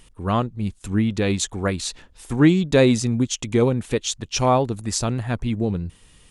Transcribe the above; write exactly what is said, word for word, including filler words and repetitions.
Grant me three days' grace, three days in which to go and fetch the child of this unhappy woman.